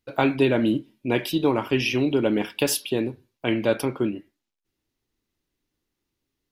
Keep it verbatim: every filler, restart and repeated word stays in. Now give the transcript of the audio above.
al-Daylami naquit dans la région de la mer Caspienne à une date inconnue.